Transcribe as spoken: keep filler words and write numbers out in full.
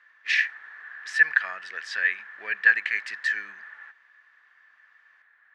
SIM cards, let's say, were dedicated to